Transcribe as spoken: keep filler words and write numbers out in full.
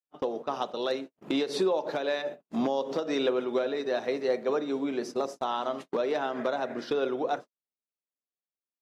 oo ka hadlay iyo sidoo kale mootadii laba lugaaleyda ahayd ee gabar iyo wiil isla saaran waayahan baraha bulshada lagu arko